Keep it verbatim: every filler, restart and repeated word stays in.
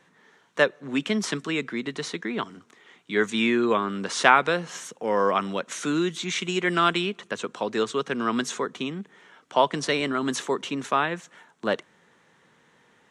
that we can simply agree to disagree on. Your view on the Sabbath or on what foods you should eat or not eat, that's what Paul deals with in Romans fourteen. Paul can say in Romans fourteen five, let